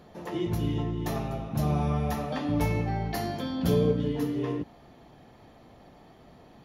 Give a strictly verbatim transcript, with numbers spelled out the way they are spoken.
Titi